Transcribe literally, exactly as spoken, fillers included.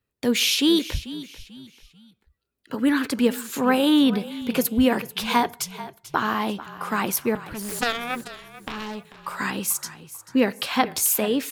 Those sheep. Those sheep. But we don't have to be afraid because we are kept by Christ. We are preserved by Christ. We are kept safe